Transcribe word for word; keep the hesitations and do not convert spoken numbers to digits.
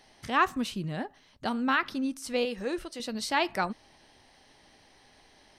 graafmachine, dan maak je niet twee heuveltjes aan de zijkant.